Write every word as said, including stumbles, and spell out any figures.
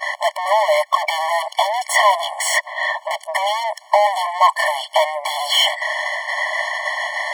that Noah could be known any times with being only mockery and derision.